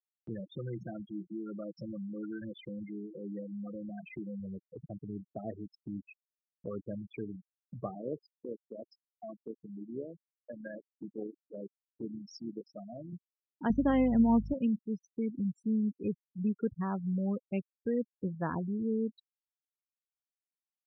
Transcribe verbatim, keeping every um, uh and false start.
you know, so many times you hear about someone murdering a stranger or yet another mass shooting and it's accompanied by hate speech or demonstrated bias or threats on social media, and that people like didn't see the signs. I think I am also interested in seeing if we could have more experts evaluate